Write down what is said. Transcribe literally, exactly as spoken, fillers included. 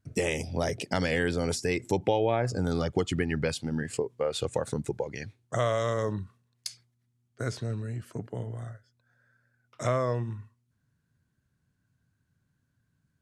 Dang, like I'm at Arizona State football wise, and then like what's been your best memory fo- uh, so far from football game? Um, best memory football wise, um,